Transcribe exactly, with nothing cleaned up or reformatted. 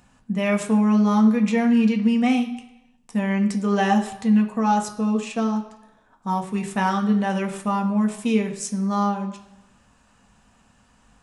Therefore a longer journey did we make, turned to the left in a crossbow shot. Off we found another far more fierce and large.